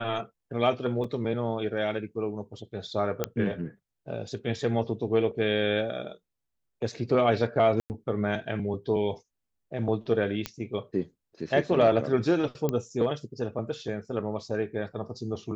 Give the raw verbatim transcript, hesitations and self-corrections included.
tra l'altro è molto meno irreale di quello che uno possa pensare, perché Mhm. eh, se pensiamo a tutto quello che, che ha scritto Isaac Asimov, per me è molto, è molto realistico. Sì, sì, sì, Ecco sono la, la d'accordo. trilogia della Fondazione, se ti piace la fantascienza, la nuova serie che stanno facendo sul